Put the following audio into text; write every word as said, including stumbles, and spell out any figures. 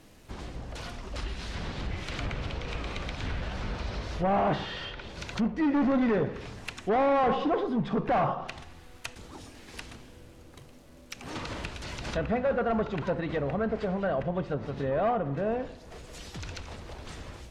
와, 씨. 극딜 대전이네. 와, 힘 없었으면 졌다. 자, 팬가드들 한 번씩 좀 부탁드릴게요. 화면 터치 상단에 어퍼번치 부탁드려요, 여러분들.